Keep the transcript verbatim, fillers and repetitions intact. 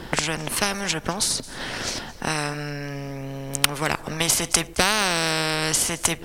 jeune femme, je pense. Euh, voilà, mais c'était pas, euh, c'était